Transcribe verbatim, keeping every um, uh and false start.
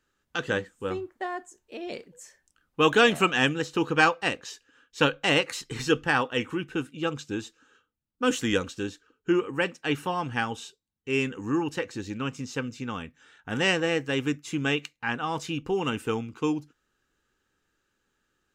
Okay, well. I think that's it. Well, going yeah. from M, let's talk about X. So X is about a group of youngsters, mostly youngsters, who rent a farmhouse in rural Texas in nineteen seventy-nine. And they're there, David, to make an R T porno film called